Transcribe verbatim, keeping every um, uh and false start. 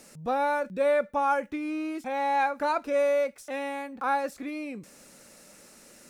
Birthday parties have cupcakes and ice cream.